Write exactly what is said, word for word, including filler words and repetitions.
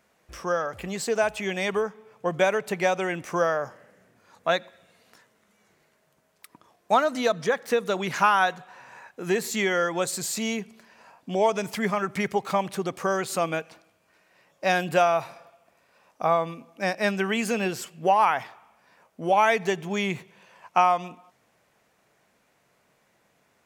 Prayer. Can you say that to your neighbor? We're better together in prayer. Like, one of the objectives that we had this year was to see more than three hundred people come to the prayer summit. And, uh, um, and, and the reason is why? Why did we... Um,